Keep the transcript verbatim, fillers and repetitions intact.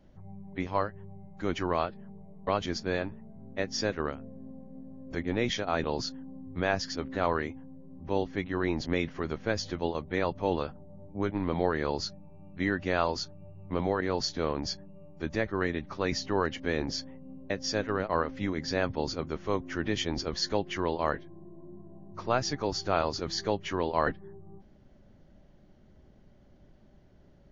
Bihar, Gujarat, Rajasthan, et cetera. The Ganesha idols, masks of Gauri, bull figurines made for the festival of Bail Pola, wooden memorials, beer gals, memorial stones, the decorated clay storage bins, et cetera are a few examples of the folk traditions of sculptural art. Classical styles of sculptural art.